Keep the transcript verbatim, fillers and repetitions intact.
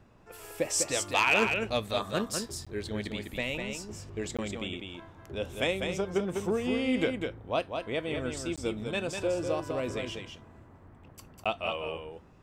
Festival of the Hunt. There's going to be fangs. There's going to be the fangs have been freed. What? We haven't even received the minister's authorization. Uh-oh.